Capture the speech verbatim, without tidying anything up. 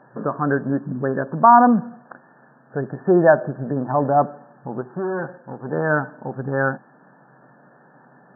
with a one hundred newton weight at the bottom. So you can see that this is being held up over here, over there, over there.